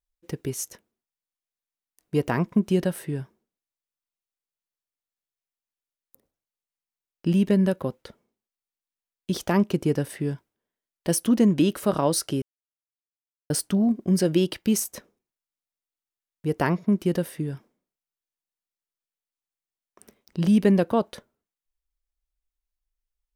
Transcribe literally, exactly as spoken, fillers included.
bist. Wir danken dir dafür. Liebender Gott, ich danke dir dafür, dass du den Weg vorausgehst, dass du unser Weg bist. Wir danken dir dafür. Liebender Gott,